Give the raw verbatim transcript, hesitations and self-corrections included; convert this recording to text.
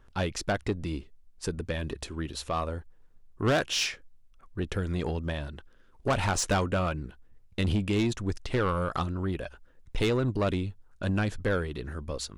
"I expected thee," said the bandit to Rita's father. "Wretch!" returned the old man, "what hast thou done?" And he gazed with terror on Rita, pale and bloody, a knife buried in her bosom.